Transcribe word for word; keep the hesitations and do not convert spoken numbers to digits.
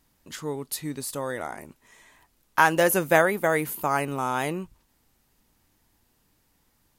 central to the storyline. And there's a very, very fine line